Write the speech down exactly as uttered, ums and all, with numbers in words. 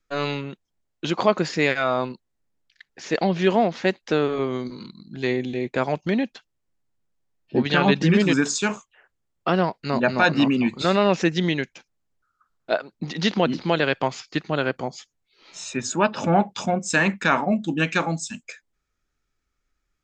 Euh, je crois que c'est euh, c'est environ en fait euh, les, les quarante minutes ou Les bien les quarante dix minutes, vous êtes minutes. sûr? Ah non, Il non, n'y a non, pas dix non, non, non, minutes. non, non, c'est dix minutes. Euh, d- dites-moi, Il- dites-moi les réponses. Dites-moi les réponses. C'est soit trente, trente-cinq, quarante ou bien quarante-cinq.